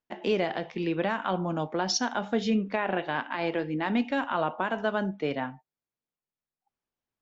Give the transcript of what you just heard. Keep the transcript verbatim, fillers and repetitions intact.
era equilibrar el monoplaça afegint càrrega aerodinàmica a la part davantera.